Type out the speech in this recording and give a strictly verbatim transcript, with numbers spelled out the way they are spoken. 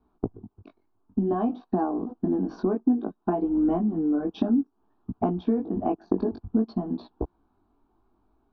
Night fell, and an assortment of fighting men and merchants entered and exited the tent.